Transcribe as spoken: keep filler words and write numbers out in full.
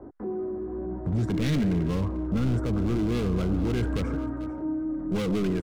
It's just a game to me, bro. None of this stuff is really real. Like, what is preference? What really is